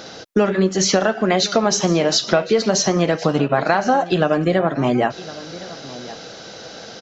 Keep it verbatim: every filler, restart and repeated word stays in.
L'organització reconeix com a senyeres pròpies la senyera quadribarrada i la bandera vermella.